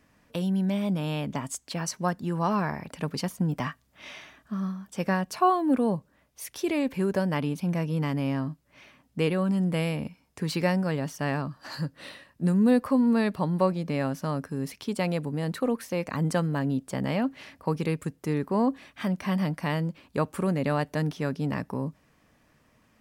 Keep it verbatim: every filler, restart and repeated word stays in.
에이미 맨의 That's Just What You Are 들어보셨습니다. 어, 제가 처음으로 스키를 배우던 날이 생각이 나네요. 내려오는데 두 시간 걸렸어요. 눈물 콧물 범벅이 되어서 그 스키장에 보면 초록색 안전망이 있잖아요. 거기를 붙들고 한 칸 한 칸 옆으로 내려왔던 기억이 나고